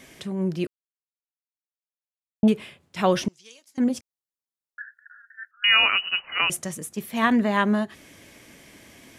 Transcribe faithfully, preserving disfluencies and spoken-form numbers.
Die, die tauschen wir jetzt nämlich. Das ist die Fernwärme.